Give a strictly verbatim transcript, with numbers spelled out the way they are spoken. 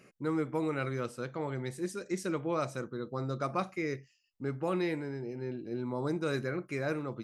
no me pongo nervioso. Es como que me, eso, eso lo puedo hacer, pero cuando capaz que me pone en, en el, en el momento de tener que dar una opinión